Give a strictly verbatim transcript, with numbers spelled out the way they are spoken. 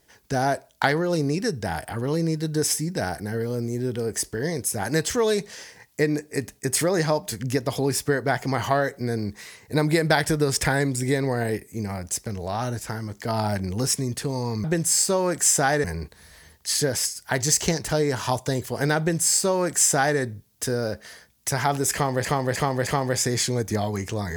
that I really needed that. I really needed to see that, and I really needed to experience that. And it's really, and it it's really helped get the Holy Spirit back in my heart. And then, and I'm getting back to those times again where I, you know, I'd spend a lot of time with God and listening to him. I've been so excited, and it's just, I just can't tell you how thankful. And I've been so excited to, to have this converse, converse, converse, conversation with you all week long.